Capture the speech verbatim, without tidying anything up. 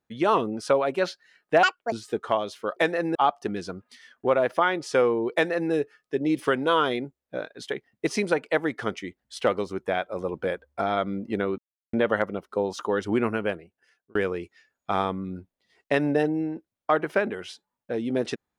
young. So I guess that was the cause for, and then the optimism. What I find so, and then the, the need for a nine, uh, straight, it seems like every country struggles with that a little bit. Um, you know, never have enough goal scorers. We don't have any, really. Um, and then our defenders. Uh, you mentioned